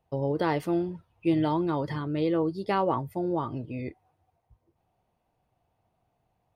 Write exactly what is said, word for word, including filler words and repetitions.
頭好大風，元朗牛潭尾路依家橫風橫雨